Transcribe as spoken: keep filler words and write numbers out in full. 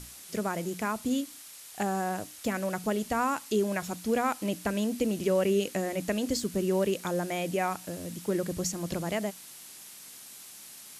trovare dei capi eh, che hanno una qualità e una fattura nettamente migliori, eh, nettamente superiori alla media eh, di quello che possiamo trovare adesso.